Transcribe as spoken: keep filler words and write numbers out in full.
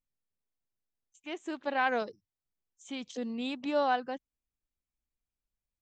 Es que es súper raro. Sí, Chunibyo o algo así.